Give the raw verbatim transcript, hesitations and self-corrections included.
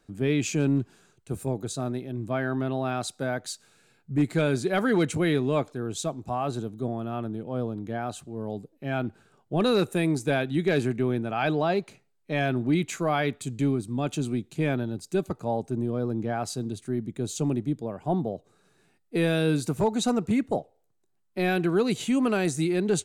innovation, to focus on the environmental aspects, because every which way you look, there is something positive going on in the oil and gas world. And one of the things that you guys are doing that I like, and we try to do as much as we can, and it's difficult in the oil and gas industry because so many people are humble, is to focus on the people and to really humanize the industry.